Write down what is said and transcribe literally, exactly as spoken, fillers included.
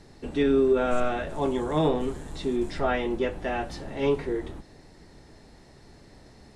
Do uh, on your own to try and get that anchored.